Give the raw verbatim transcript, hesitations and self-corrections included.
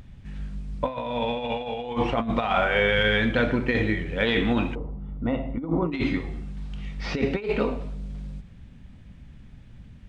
Oh, Santa, eh, entra tu te dice, eh, molto. Me, io condicio, se peto,